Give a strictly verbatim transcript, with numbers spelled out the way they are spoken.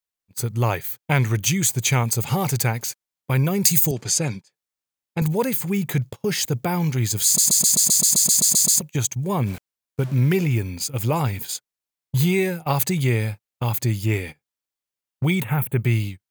at life and reduce the chance of heart attacks by ninety-four percent. And what if we could push the boundaries of not just one, but millions of lives, year after year after year? We'd have to be